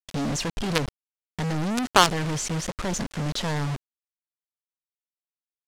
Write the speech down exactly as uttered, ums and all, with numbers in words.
is repeated, and the weaned father receives a present from the child.